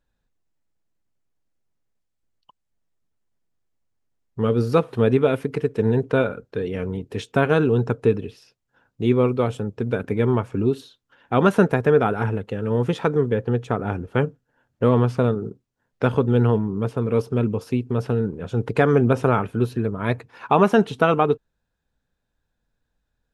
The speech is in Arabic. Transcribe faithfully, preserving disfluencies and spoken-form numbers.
ما بالظبط، ما دي بقى فكرة ان انت ت- يعني تشتغل وانت بتدرس. دي برضو عشان تبدأ تجمع فلوس، او مثلا تعتمد على اهلك. يعني هو مفيش حد ما بيعتمدش على اهله، فاهم؟ اللي هو مثلا تاخد منهم مثلا راس مال بسيط مثلا عشان تكمل مثلا على الفلوس اللي معاك، او مثلا تشتغل بعد